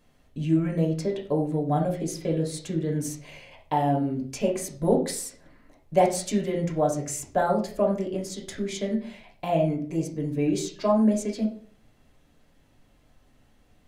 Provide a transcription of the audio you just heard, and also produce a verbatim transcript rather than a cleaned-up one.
urinated over one of his fellow students' um, textbooks. That student was expelled from the institution, and there's been very strong messaging